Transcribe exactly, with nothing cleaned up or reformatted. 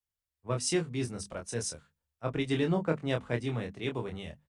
во всех бизнес-процессах определено как необходимое требование